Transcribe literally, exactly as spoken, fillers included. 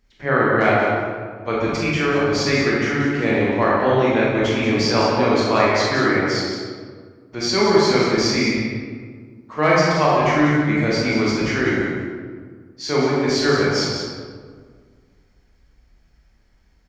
Paragraph. But the teacher of the sacred truth can impart only that which he himself knows by experience. The sower sowed the seed. Christ taught the truth because he was the truth. So with his servants.